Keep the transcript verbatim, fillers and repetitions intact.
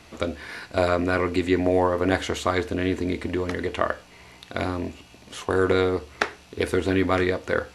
And um, that'll give you more of an exercise than anything you can do on your guitar. Um, swear to, if there's anybody up there.